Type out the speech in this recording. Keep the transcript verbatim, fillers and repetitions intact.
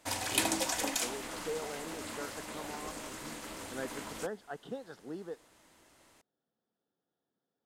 tail end is starting to come off. And I just, I can't just leave it